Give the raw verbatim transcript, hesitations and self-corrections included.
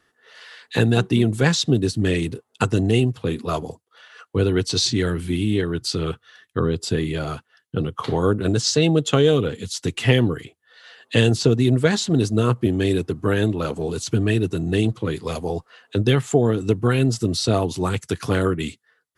and that the investment is made at the nameplate level, whether it's a C R V or it's a or it's a uh, an Accord, and the same with Toyota. It's the Camry. And so the investment is not being made at the brand level. It's been made at the nameplate level. And therefore, the brands themselves lack the clarity